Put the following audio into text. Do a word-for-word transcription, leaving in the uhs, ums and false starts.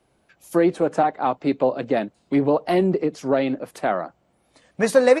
free to attack our people again. We will end its reign of terror. Mister Levy